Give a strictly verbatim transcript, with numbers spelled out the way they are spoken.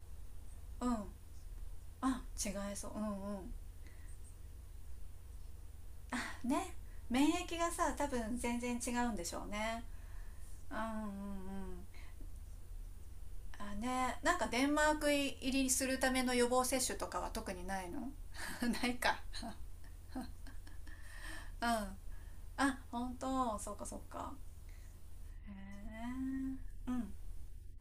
うん、あ、違いそう。うんうん。あ、ね、免疫がさ多分全然違うんでしょうね。うんうんうん。あ、ね、なんかデンマーク入りするための予防接種とかは特にないの？ないか。うん。あ、本当、そうかそうか。へえ。うん